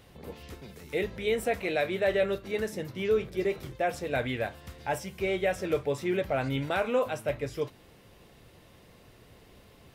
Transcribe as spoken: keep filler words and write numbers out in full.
Él piensa que la vida ya no tiene sentido y quiere quitarse la vida, así que ella hace lo posible para animarlo hasta que su